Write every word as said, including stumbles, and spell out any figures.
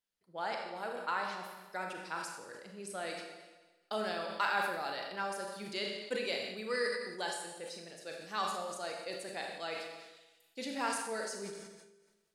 "What? Why would I have grabbed your passport?" And he's like, "Oh, no, I I forgot it." And I was like, "You did?" But again, we were less than fifteen minutes away from the house, so I was like, "It's okay, like, get your passport." So we